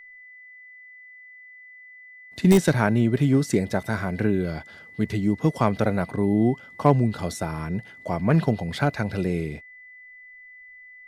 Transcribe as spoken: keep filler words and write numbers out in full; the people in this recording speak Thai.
ที่นี่สถานีวิทยุเสียงจากทหารเรือวิทยุเพื่อความตระหนักรู้ข้อมูลข่าวสารความมั่นคงของชาติทางทะเล